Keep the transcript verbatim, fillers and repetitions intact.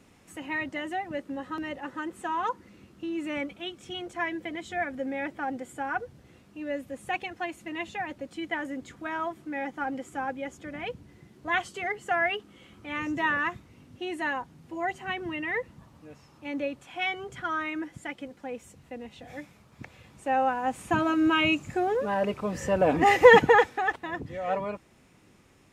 Sahara Desert with Mohamed Ahansal. He's an eighteen time finisher of the Marathon des Sables. He was the second place finisher at the two thousand twelve Marathon des Sables yesterday, last year, sorry. And uh, he's a four time winner yes. and a ten time second place finisher. So, uh, salam alaikum. Wa alaikum salam. You are welcome.